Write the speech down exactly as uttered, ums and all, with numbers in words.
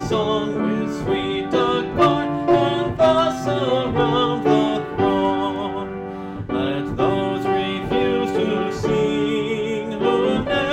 Song with sweet accord and fuss around the throne. Let those refuse to sing who never